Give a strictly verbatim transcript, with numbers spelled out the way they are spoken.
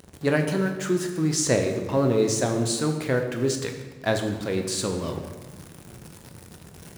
Yet I cannot truthfully say the Polonaise sounds so characteristic as when played solo.